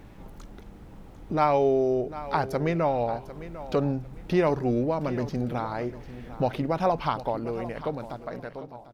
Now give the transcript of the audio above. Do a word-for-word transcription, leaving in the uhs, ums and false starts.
เราอาจจะไม่รอจนที่เรารู้ว่ามันเป็นชิ้นร้ายหมอคิดว่าถ้าเราผ่าก่อนเลยเนี่ยก็เหมือนตัดไปตั้งแต่ต้น